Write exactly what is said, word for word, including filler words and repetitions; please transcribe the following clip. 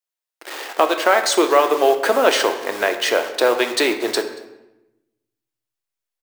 Other tracks were rather more commercial in nature, delving deep into